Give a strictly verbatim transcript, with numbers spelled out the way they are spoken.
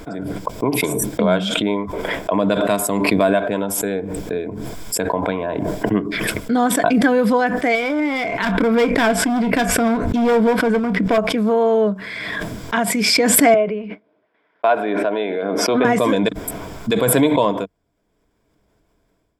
Enfim, eu acho que é uma adaptação que vale a pena você, você, você acompanhar aí. Nossa, então eu vou até aproveitar a sua indicação e eu vou fazer uma pipoca e vou assistir a série. Faz isso, amiga. Eu super Mas... recomendo. Depois você me conta.